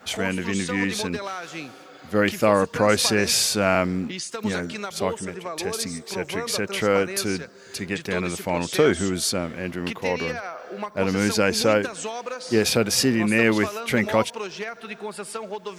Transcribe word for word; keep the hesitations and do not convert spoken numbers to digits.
This round of interviews and very thorough process, um, you know, psychometric testing, et cetera, et cetera, to, to get down to the final two, who was um, Andrew McQuadra and Adam Yze. So, yeah, so to sit in there with Trent Cotchin.